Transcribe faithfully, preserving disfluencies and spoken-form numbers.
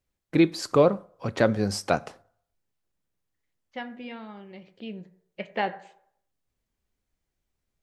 Creep Score o Champion Stat. Champion Skill. Stats.